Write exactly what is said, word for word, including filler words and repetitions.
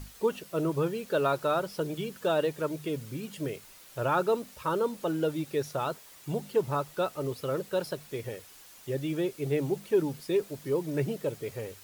कुछ अनुभवी कलाकार संगीत कार्यक्रम के बीच में रागम थानम पल्लवी के साथ मुख्य भाग का अनुसरण कर सकते हैं, यदि वे इन्हें मुख्य रूप से उपयोग नहीं करते हैं।